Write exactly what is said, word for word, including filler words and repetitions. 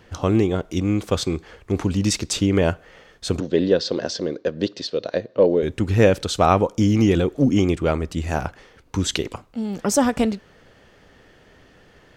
holdninger inden for sådan nogle politiske temaer, som du vælger, som er simpelthen er vigtigst for dig. Og øh, du kan herefter svare, hvor enig eller uenig du er med de her budskaber. Mm, og så har kandidat